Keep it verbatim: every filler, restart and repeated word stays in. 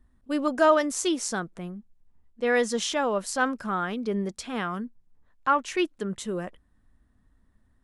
We will go and see something. There is a show of some kind in the town. I'll treat them to it.